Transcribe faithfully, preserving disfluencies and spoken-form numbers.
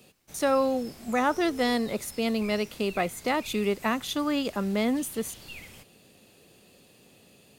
So rather than expanding Medicaid by statute, it actually amends the